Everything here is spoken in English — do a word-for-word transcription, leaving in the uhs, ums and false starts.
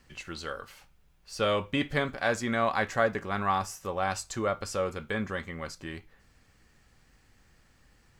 reserve. So B-Pimp, as you know, I tried the Glen Ross the last two episodes. I've been drinking whiskey.